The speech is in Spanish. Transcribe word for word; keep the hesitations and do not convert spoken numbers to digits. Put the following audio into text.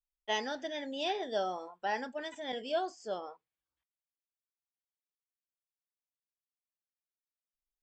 Para no tener miedo, para no ponerse nervioso.